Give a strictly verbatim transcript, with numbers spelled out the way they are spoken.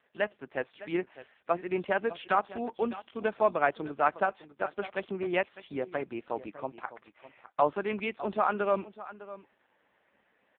letzte Testspiel. Was Edin Terzic dazu und zu der Vorbereitung gesagt hat, das besprechen wir jetzt hier bei B V B Kompakt. Außerdem geht es unter anderem